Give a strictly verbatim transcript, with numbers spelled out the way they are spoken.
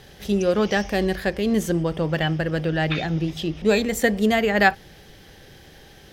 یۆرۆدا کە نرخەکەی نزم بۆ تۆ بەرامبەر بە دۆلاری ئەمریکی. دوایی لەسەر دیناری عێراق